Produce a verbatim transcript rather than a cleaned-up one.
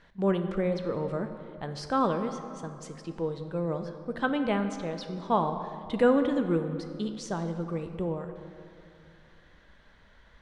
Morning prayers were over, and the scholars, some sixty boys and girls, were coming downstairs from the hall to go into the rooms each side of a great door.